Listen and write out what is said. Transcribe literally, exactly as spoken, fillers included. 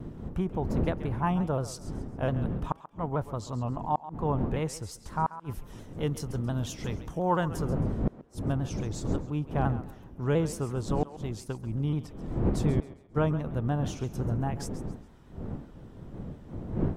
people to get behind us and partner with us on an ongoing basis, tithe into the ministry, pour into the ministry so that we can raise the resources that we need to bring the ministry to the next